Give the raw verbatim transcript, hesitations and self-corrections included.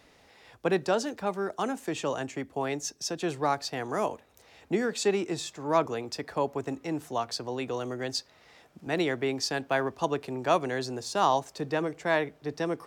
But it doesn't cover unofficial entry points such as Roxham Road. New York City is struggling to cope with an influx of illegal immigrants. Many are being sent by Republican governors in the South to Democratic, to Democratic